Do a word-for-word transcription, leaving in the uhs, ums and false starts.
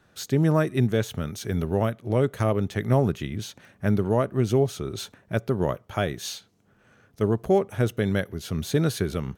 Stimulate investments in the right low-carbon technologies and the right resources at the right pace. The report has been met with some cynicism